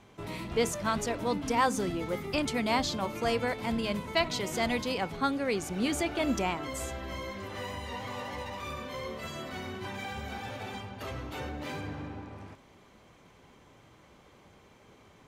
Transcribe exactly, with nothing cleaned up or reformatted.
This concert will dazzle you with international flavor and the infectious energy of Hungary's music and dance.